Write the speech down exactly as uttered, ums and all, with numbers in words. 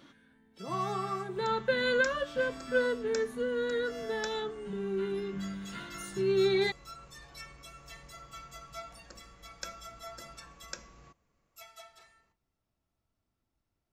Dans la belle premise nemi si